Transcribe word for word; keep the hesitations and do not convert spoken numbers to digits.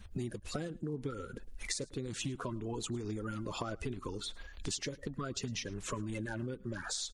Neither plant nor bird, excepting a few condors wheeling around the higher pinnacles, distracted my attention from the inanimate mass